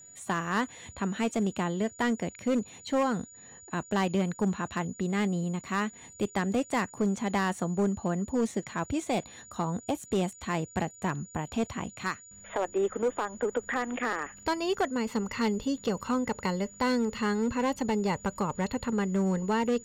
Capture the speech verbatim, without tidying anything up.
ษาทำให้จะมีการเลือกตั้งเกิดขึ้นช่วงปลายเดือนกุมภาพันธ์ปีหน้านี้นะคะติดตามได้จากคุณชฎาสมบูรณ์ผลผู้สื่อข่าวพิเศษของ เอส บี เอส ไทยประจำประเทศไทยค่ะสวัสดีคุณผู้ฟังทุกทุกท่านค่ะตอนนี้กฎหมายสำคัญที่เกี่ยวข้องกับการเลือกตั้งทั้งพระราชบัญญัติประกอบรัฐธรรมนูญว่าด้วย